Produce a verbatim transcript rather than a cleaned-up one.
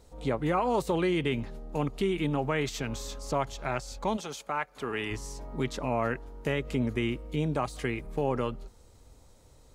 Yeah, we are also leading on key innovations such as conscious factories, which are taking the industry forward